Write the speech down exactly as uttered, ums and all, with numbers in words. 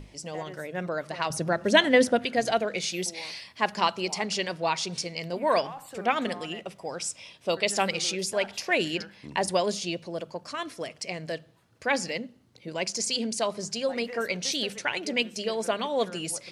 is no longer a member of the House of Representatives, but because other issues have caught the attention of Washington in the world, predominantly, of course, focused on issues like trade, as well as geopolitical conflict. And the president, who likes to see himself as deal maker in chief, trying to make deals on all of these